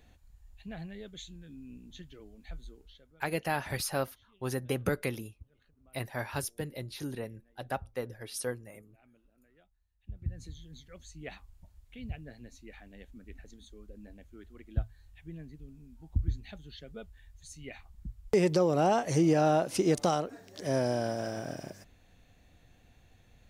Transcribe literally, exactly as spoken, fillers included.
Agatha herself was a de Berkeley, and her husband and children adopted her surname. كاين عندنا هنا سياحه هنايا في مدينه حاتم السعود، عندنا هنا في ولايه ورقله، حبينا نزيدوا بوكو بليس نحفزوا الشباب في السياحه. هذه الدوره هي في اطار آه